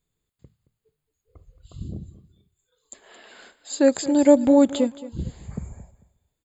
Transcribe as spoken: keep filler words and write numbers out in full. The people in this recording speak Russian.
секс на работе